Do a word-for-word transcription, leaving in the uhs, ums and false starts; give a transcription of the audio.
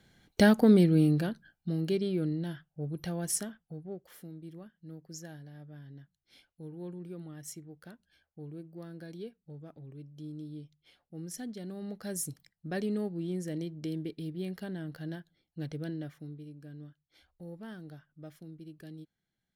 Taakomerwenga mu ngeri yonna obutawasa oba okufumbirwa n'okuzaala abaana, olw'olulyo mw'asibuka, olw'eggwanga lye oba olw'eddiini ye. Omusajja n'omukazi balina obuyinza n'eddembe ebyenkanankana nga tebannafumbiriganwa oba nga bafumbiriganira.